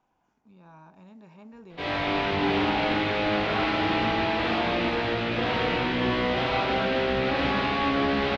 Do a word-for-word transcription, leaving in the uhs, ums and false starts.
Yeah, and then the handle they